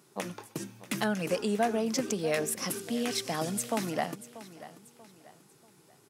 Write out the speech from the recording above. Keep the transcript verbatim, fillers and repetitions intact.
Only the Eva range of deos has pH balance formula.